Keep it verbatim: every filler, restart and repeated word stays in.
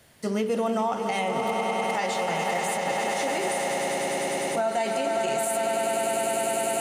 Believe it or not, and occasionally they send pictures. Well, they did this.